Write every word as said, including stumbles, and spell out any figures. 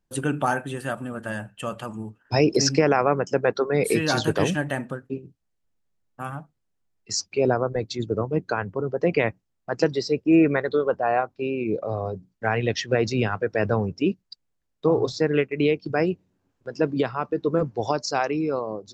Zoological park जैसे आपने बताया, चौथा वो। भाई फिर इसके अलावा मतलब मैं तुम्हें एक फिर चीज राधा बताऊं कृष्णा टेम्पल। कि हाँ हाँ। इसके अलावा मैं एक चीज बताऊं भाई, कानपुर में पता है क्या है? मतलब जैसे कि मैंने तुम्हें बताया कि अ, रानी लक्ष्मीबाई जी यहाँ पे पैदा हुई थी, तो हाँ हाँ। उससे रिलेटेड ये है कि भाई मतलब यहाँ पे तुम्हें बहुत सारी अ,